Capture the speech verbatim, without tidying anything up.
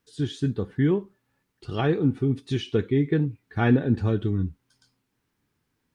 sind dafür, dreiundfünfzig dagegen, keine Enthaltungen.